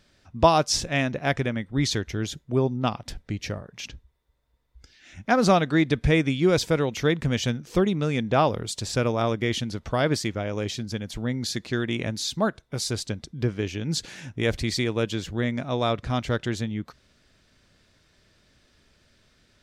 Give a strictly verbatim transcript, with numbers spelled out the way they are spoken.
Bots and academic researchers will not be charged. Amazon agreed to pay the U S Federal Trade Commission thirty million dollars to settle allegations of privacy violations in its Ring Security and Smart Assistant divisions. The F T C alleges Ring allowed contractors in Ukraine